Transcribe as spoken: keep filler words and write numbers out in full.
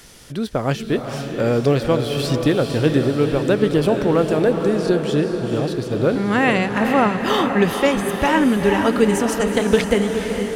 douze par H P, euh, dans l'espoir de susciter l'intérêt des développeurs d'applications pour l'Internet des objets. On verra ce que ça donne. Ouais, à voir. Oh, le facepalm de la reconnaissance faciale britannique.